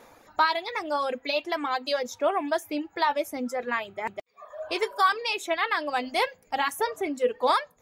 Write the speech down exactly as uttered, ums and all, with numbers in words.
பாருங்க நாங்க ஒரு பிளேட்ல மாத்தி வச்சிட்டோம். ரொம்ப சிம்பிளாவே செஞ்சிடலாம். இதை இதுக்கு காம்பினேஷனா நாங்க வந்து ரசம் செஞ்சிருக்கோம்.